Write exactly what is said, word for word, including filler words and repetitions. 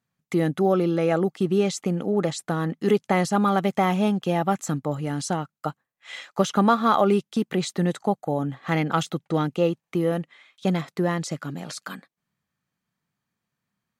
Työn tuolille ja luki viestin uudestaan, yrittäen samalla vetää henkeä vatsanpohjaan saakka, koska maha oli kipristynyt kokoon hänen astuttuaan keittiöön ja nähtyään sekamelskan.